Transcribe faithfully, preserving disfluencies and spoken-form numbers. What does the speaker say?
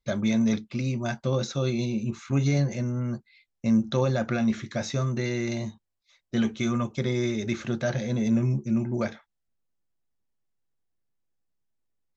también el clima, todo eso eh, influye en, en toda la planificación de, de lo que uno quiere disfrutar en, en un, en un lugar.